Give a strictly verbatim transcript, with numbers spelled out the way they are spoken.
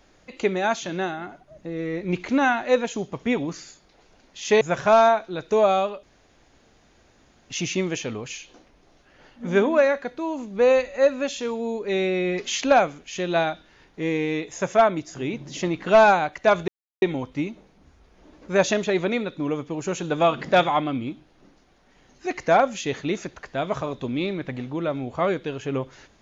כמאה שנה נקנה איזשהו פפירוס שזכה לתואר שישים ושלוש, והוא היה כתוב באיזשהו שלב של השפה המצרית שנקרא כתב דמוטי, זה השם שהיוונים נתנו לו, ופירושו של דבר כתב עממי. זה כתב שהחליף את כתב החרטומים, את הגלגול המאוחר יותר שלו,